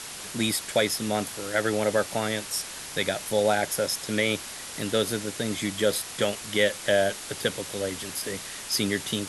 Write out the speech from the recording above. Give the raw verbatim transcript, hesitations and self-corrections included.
at least twice a month for every one of our clients. They got full access to me, and those are the things you just don't get at a typical agency. Senior team